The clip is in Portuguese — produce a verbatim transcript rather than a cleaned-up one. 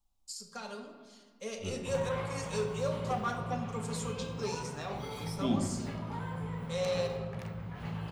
Caramba, é, é, é, eu, eu trabalho como professor de inglês, né? Então, Sim. assim, é,